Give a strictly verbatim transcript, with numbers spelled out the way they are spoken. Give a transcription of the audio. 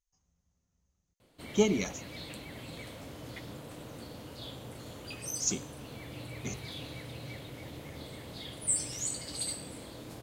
¿Qué harías? Sí.